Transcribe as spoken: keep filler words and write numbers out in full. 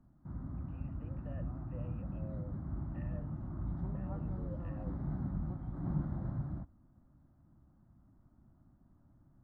Do you think that they are as valuable as